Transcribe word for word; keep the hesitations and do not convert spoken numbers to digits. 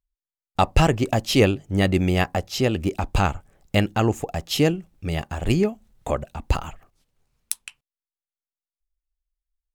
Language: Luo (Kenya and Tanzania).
Apar gi achiel nyadi mia achiel gi apar en alufu achiel mia ariyo kod apar.